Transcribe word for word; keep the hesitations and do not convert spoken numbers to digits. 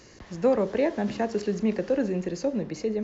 здорово, приятно общаться с людьми, которые заинтересованы в беседе.